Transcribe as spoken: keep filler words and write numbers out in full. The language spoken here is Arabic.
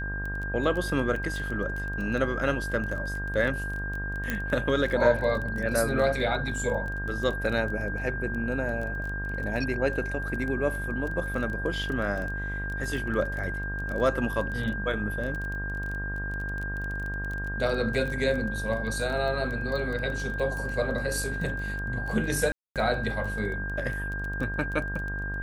والله بُص ما باركّزش في الوقت، لإن أنا بابقى أنا مستمتع أصلًا فاهم؟ باقول لك أنا آه، يعني فبتحس أنا إن ب الوقت بيعدّي بسرعة. بالضبط، أنا ب باحب إن أنا يعني عندي هواية الطبخ دي والوقفة في المطبخ، فأنا باخُش ما باحسّش بالوقت عادي، وقت ما أخلّص إمم. المهم فاهم؟ لأ، ده بجد جامد بصراحة، بس أنا أنا من النوع اللي ما بيحبش الطبخ، فأنا باحس ب بكل ثانية بتعدّي حرفيًا.